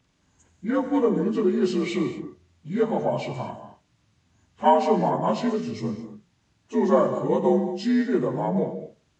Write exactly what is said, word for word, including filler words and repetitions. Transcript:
耶户的名字的意思是耶和华是他，他是马拿西的子孙，住在河东基列的拉末。